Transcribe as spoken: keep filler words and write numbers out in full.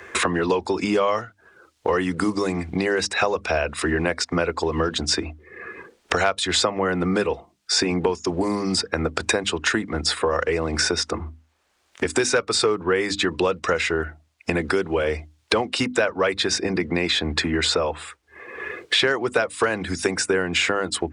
from your local E R? Or are you Googling nearest helipad for your next medical emergency? Perhaps you're somewhere in the middle, seeing both the wounds and the potential treatments for our ailing system. If this episode raised your blood pressure in a good way, don't keep that righteous indignation to yourself. Share it with that friend who thinks their insurance will